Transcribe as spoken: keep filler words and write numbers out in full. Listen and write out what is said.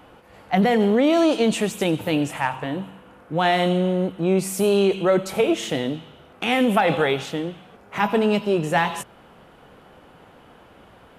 And then really interesting things happen when you see rotation and vibration happening at the exact same time.